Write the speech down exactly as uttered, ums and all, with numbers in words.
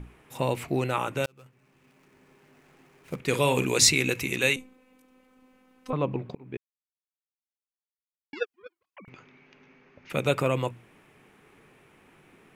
يخافون عذابه فابتغاء الوسيلة إليه طلب القرب، فذكر